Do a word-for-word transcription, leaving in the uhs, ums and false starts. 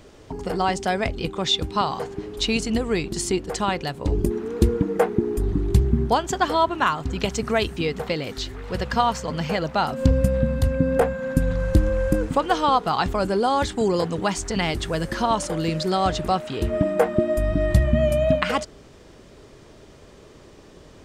that lies directly across your path, choosing the route to suit the tide level. Once at the harbour mouth, you get a great view of the village, with a castle on the hill above. From the harbour, I follow the large wall along the western edge where the castle looms large above you.